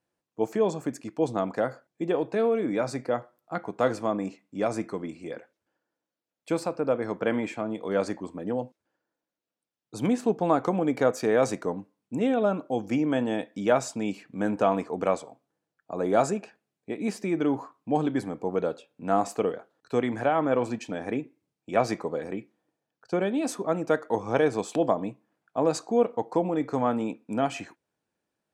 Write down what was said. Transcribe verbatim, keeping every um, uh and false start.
Vo filozofických poznámkach ide o teóriu jazyka ako tzv. Jazykových hier. Čo sa teda v jeho premýšľaní o jazyku zmenilo? Zmysluplná komunikácia jazykom nie je len o výmene jasných mentálnych obrazov, ale jazyk je istý druh, mohli by sme povedať, nástroja, ktorým hráme rozličné hry, jazykové hry, ktoré nie sú ani tak o hre so slovami, ale skôr o komunikovaní našich